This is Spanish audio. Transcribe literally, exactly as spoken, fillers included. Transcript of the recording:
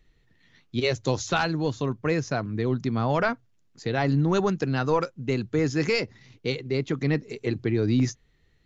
Y esto, salvo sorpresa de última hora, será el nuevo entrenador del P S G. Eh, de hecho, Kenneth, el periodista